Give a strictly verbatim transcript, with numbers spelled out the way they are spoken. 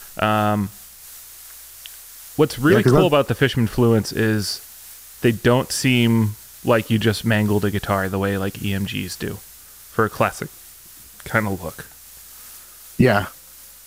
Um, what's really yeah, cool about the Fishman Fluence is they don't seem like you just mangled a guitar the way like E M Gs do for a classic kind of look. Yeah.